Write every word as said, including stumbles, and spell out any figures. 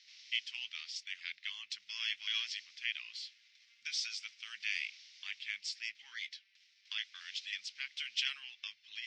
He told us they had gone to buy viazi potatoes. This is the third day. I can't sleep or eat. I urge the Inspector General of Police